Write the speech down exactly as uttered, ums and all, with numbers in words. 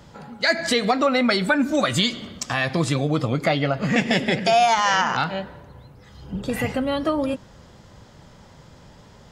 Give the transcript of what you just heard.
一直揾到你未婚夫為止。誒，到時我會同佢計㗎啦。爹啊！其實咁樣都好。